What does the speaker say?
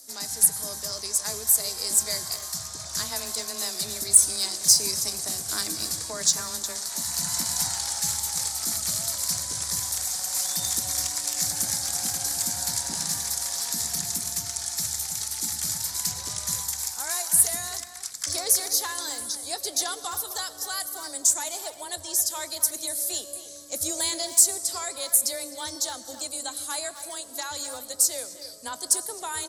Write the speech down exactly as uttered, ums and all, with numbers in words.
My physical abilities, I would say, is very good. I haven't given them any reason yet to think that I'm a poor challenger. All right, Sarah, here's your challenge. You have to jump off of that platform and try to hit one of these targets with your feet. If you land in two targets during one jump, we'll give you the higher point value of the two, not the two combined.